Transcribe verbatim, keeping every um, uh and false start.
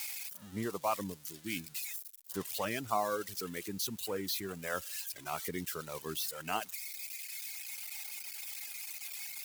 near the bottom of the league. They're playing hard. They're making some plays here and there. They're not getting turnovers. They're not